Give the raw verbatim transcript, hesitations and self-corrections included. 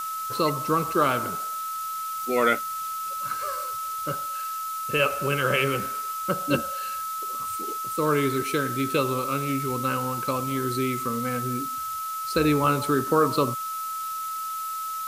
Myself drunk driving. Florida. Yep, Winter Haven. Authorities are sharing details of an unusual nine one one call New Year's Eve from a man who said he wanted to report himself